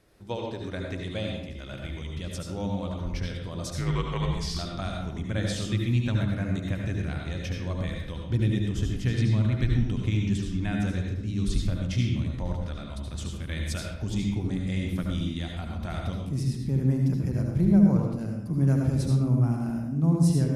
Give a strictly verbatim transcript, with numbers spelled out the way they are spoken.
volte durante gli eventi, dall'arrivo in Piazza Duomo al concerto alla Scala alla Messa, al parco di Bresso, definita una grande cattedrale a cielo aperto. Benedetto sedicesimo ha ripetuto che in Gesù di Nazaret Dio si fa vicino e porta la nostra sofferenza, così come è in famiglia, ha notato. Che si sperimenta per la prima volta come la persona umana non sia